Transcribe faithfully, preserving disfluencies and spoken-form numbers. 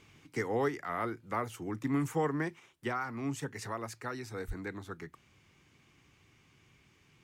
que hoy, al dar su último informe, ya anuncia que se va a las calles a defender no sé qué.